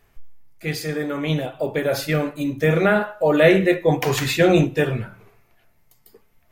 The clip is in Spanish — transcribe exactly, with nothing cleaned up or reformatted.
que se denomina operación interna o ley de composición interna.